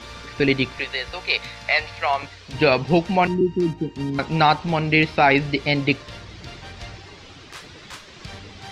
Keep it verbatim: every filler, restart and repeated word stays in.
actually decreases. Okay, and from the Bhuk Mandir to Nath Mandir size and decreases.